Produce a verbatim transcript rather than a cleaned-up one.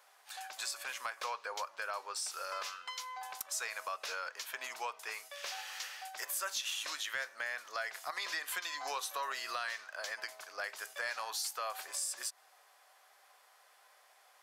just to finish my thought that, that I was um, saying about the Infinity War thing, it's such a huge event, man. Like, I mean, the Infinity War storyline uh, and the like the Thanos stuff is, is